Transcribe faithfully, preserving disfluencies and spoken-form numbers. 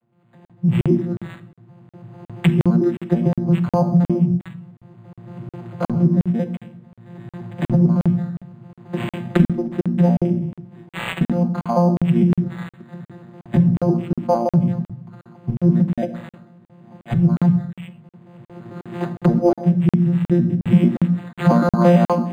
Jesus, do you understand what God means? I was the sick and life. People today still call Jesus and those who follow him with the text and life. But what did Jesus do to Jesus? Turn around.